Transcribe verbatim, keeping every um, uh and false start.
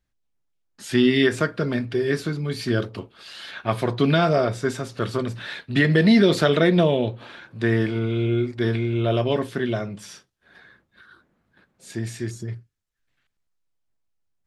Sí, exactamente, eso es muy cierto. Afortunadas esas personas. Bienvenidos al reino del, de la labor freelance. Sí, sí, sí.